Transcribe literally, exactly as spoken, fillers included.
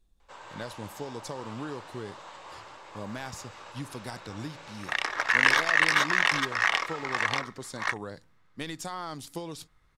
And that's when Fuller told him real quick, well, Master, you forgot the leap year. When they added in the leap year, Fuller was one hundred percent correct. Many times, Fuller